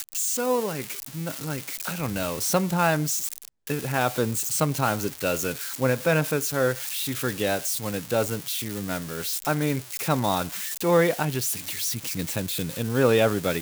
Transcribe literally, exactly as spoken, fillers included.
so, like, n like, I don't know, sometimes it happens, sometimes it doesn't. When it benefits her, she forgets. When it doesn't, she remembers. I mean, come on. Dory, I just think you're seeking attention, and really everybody.